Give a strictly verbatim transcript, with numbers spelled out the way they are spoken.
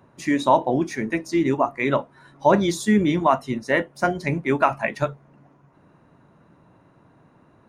處所保存的資料或紀錄，可以書面或填寫申請表格提出